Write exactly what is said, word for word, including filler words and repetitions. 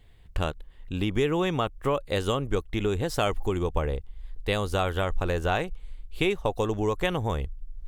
অৰ্থাৎ লিবেৰ'ই মাত্ৰ এজন ব্যক্তিলৈহে চাৰ্ভ কৰিব পাৰে, তেওঁ যাৰ যাৰ ফালে যায় সেই সকলোবোৰকে নহয়।